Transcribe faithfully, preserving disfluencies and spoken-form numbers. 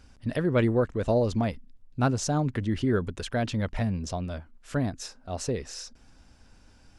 and everybody worked with all his might. Not a sound could you hear but the scratching of pens on the France, Alsace.